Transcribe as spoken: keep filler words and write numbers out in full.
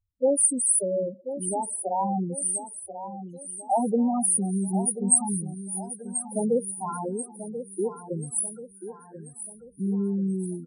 esse ser, já traz, já traz, ordenações no pensamento. Quando eu falo, quando eu falo, quando eu falo, e